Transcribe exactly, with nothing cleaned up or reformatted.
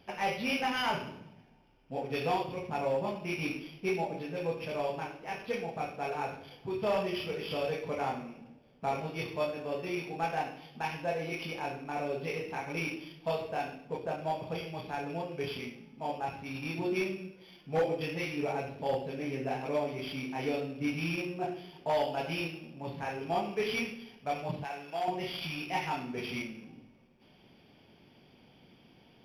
عجیب هست معجزات رو فراوان دیدیم. این معجزه با کرامت گرچه مفصل هست کوتاهش رو اشاره کنم. فرمود یک خانواده‌ای اومدن محضر یکی از مراجع تقلید، خواستن گفتن ما می‌خوایم مسلمان بشیم، ما مسیحی بودیم، معجزه‌ای رو از فاطمه زهرای شیعیان دیدیم، آمدیم مسلمان بشیم و مسلمان شیعه هم بشیم.